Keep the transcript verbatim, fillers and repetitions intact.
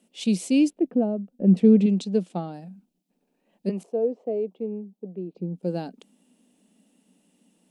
She seized the club and threw it into the fire, and so saved him the beating for that.